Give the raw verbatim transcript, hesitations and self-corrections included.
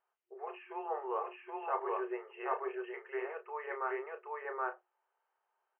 Вут ҫулӑмлӑ, ҫапӑҫусенче шикленӳ туйӑмӗ.